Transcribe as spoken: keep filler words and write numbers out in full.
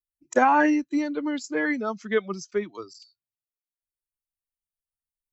die at the end of Mercenary? Now I'm forgetting what his fate was.